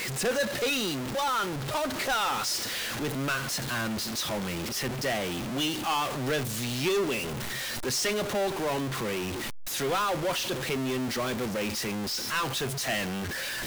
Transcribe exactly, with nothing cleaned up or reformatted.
to the P one podcast with Matt and Tommy. Today we are reviewing the Singapore Grand Prix through our washed opinion driver ratings out of ten,